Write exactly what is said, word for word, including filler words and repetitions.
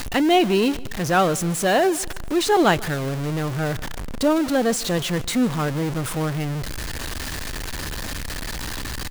And maybe, as Allison says, we shall like her when we know her. Don't let us judge her too hardly beforehand.